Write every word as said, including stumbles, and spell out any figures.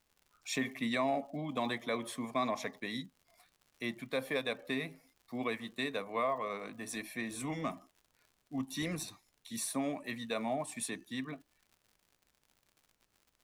chez le client ou dans des clouds souverains dans chaque pays, est tout à fait adapté pour éviter d'avoir euh, des effets Zoom ou Teams qui sont évidemment susceptibles